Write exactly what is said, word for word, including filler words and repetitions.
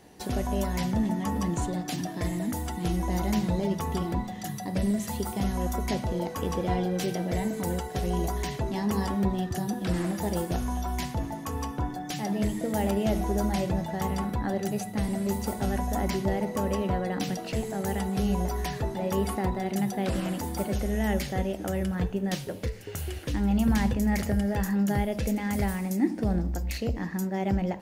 ഇഷ്ടപ്പെട്ടയാളെന്ന് നിങ്ങൾ മനസ്സിലാക്കണം. കാരണം നയൻതാര നല്ല വ്യക്തിയാണ്. അതൊന്നും സഹിക്കാൻ അവൾക്ക് പറ്റില്ല. എതിരാളിയോട് ഇടപെടാൻ അവൾക്കറിയില്ല. ഞാൻ മാറി നിന്നേക്കാം എന്നാണ് പറയുക. അതെനിക്ക് വളരെ അത്ഭുതമായിരുന്നു. കാരണം അവരുടെ സ്ഥാനം വെച്ച് അവർക്ക് അധികാരത്തോടെ ഇടപെടാം. പക്ഷേ അവർ അങ്ങനെയല്ല. വളരെ സാധാരണക്കാരിയാണ്. ഇത്തരത്തിലുള്ള ആൾക്കാരെ അവൾ മാറ്റി നിർത്തും. അങ്ങനെ മാറ്റി നിർത്തുന്നത് അഹങ്കാരത്തിനാലാണെന്ന് തോന്നും. പക്ഷേ അഹങ്കാരമല്ല.